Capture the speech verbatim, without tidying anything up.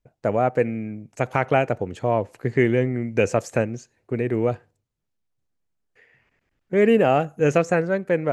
แต่ว่าเป็นสักพักแล้วแต่ผมชอบก็คือเรื่อง The Substance คุณได้ดูวะเฮ้ยนี่เหรอ The Substance มันเป็นแบ